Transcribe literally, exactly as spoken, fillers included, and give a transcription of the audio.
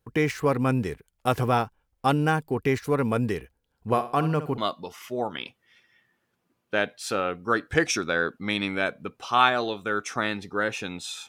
कोटेश्वर मन्दिर अथवा अन्नाकोटेश्वर मन्दिर वा अन्नकोट before me. That's a great picture there, meaning that the pile of their transgressions